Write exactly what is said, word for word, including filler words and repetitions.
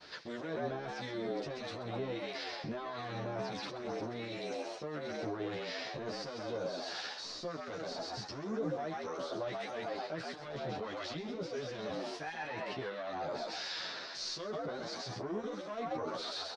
We read Matthew ten twenty-eight, now on Matthew twenty-three thirty-three, and it says this: serpents, brood of vipers, like, like exclamation point. Jesus is emphatic here on this. Serpents, brood of vipers.